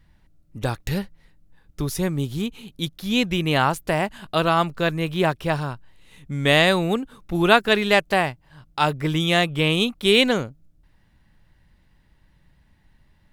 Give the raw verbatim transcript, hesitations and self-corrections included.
Doctor, तुसें मिगी इक्कियें दिनें आस्तै अराम करने गी आखेआ हा। में हून पूरा करी लैता ऐ। अगलियां गैईं केह् न?